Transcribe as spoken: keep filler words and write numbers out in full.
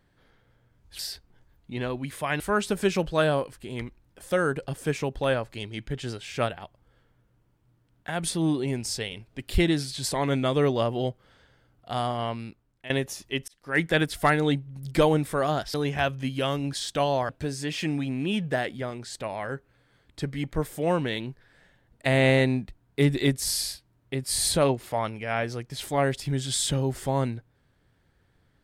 You know, we find first official playoff game, third official playoff game, he pitches a shutout. Absolutely insane. The kid is just on another level. Um, and it's it's great that it's finally going for us. We really have the young star position. We need that young star to be performing. And it, it's it's so fun, guys. Like, this Flyers team is just so fun.